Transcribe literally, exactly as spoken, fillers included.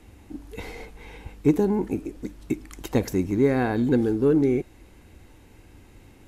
Ήταν... Κοιτάξτε, η κυρία Λίνα Μενδώνη